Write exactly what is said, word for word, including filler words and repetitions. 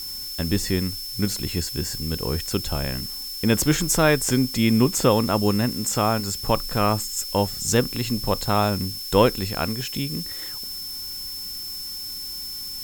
ein bisschen nützliches Wissen mit euch zu teilen. In der Zwischenzeit sind die Nutzer- und Abonnentenzahlen des Podcasts auf sämtlichen Portalen deutlich angestiegen.